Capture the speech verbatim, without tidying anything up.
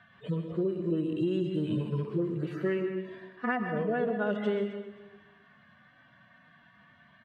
completely easy and completely free. I know right about this.